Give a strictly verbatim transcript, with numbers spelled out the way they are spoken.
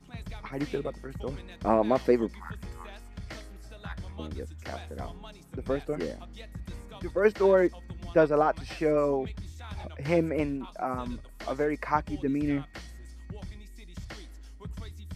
How do you feel about the first door? Uh, my favorite part when you just cast it out. The first door? Yeah. The first door does a lot to show him in um, a very cocky demeanor.